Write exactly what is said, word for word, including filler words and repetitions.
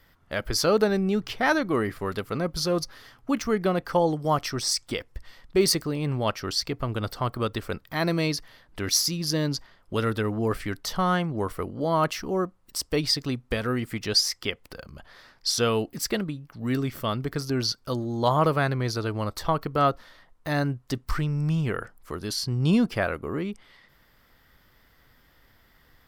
episode and a new category for different episodes, which we're gonna call Watch or Skip. Basically, in Watch or Skip, I'm gonna talk about different animes, their seasons, whether they're worth your time, worth a watch, or it's basically better if you just skip them. So it's gonna be really fun because there's a lot of animes that I want to talk about, and the premiere for this new category